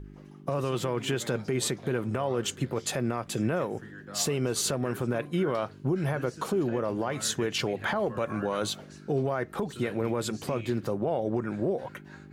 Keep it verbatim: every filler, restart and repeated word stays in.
Although it's all just a basic bit of knowledge people tend not to know, same as someone from that era wouldn't have a clue what a light switch or a power button was, or why Pokémon when it wasn't plugged into the wall wouldn't work.